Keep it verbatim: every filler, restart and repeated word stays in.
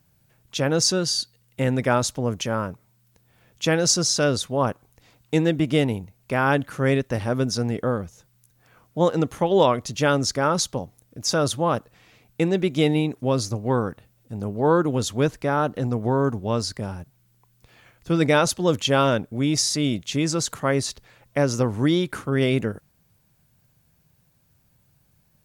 Genesis and the Gospel of John. Genesis says what? In the beginning, God created the heavens and the earth. Well, in the prologue to John's Gospel, it says what? In the beginning was the Word, and the Word was with God, and the Word was God. Through the Gospel of John, we see Jesus Christ as the recreator.